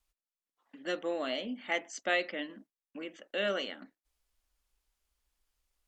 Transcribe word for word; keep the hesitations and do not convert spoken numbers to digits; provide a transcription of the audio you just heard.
The boy had spoken with earlier.